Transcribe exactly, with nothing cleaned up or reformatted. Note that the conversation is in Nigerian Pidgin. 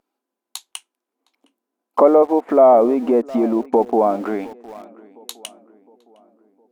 Colorful flower wey get yellow, purple and green.